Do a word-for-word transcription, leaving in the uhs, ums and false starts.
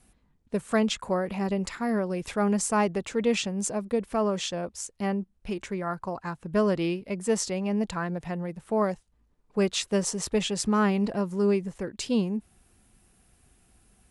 The French court had entirely thrown aside the traditions of good fellowships and patriarchal affability existing in the time of Henry the Fourth, which the suspicious mind of Louis the Thirteenth